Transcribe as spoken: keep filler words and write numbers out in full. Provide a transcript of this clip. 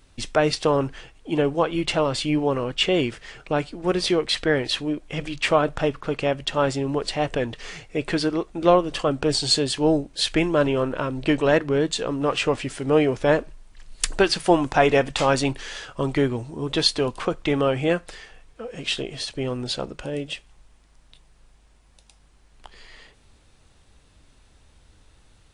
based on, you know, what you tell us you want to achieve. Like, what is your experience? Have you tried pay-per-click advertising and what's happened? Because a lot of the time businesses will spend money on um, Google AdWords. I'm not sure if you're familiar with that, but it's a form of paid advertising on Google. We'll just do a quick demo here. Actually, it has to be on this other page.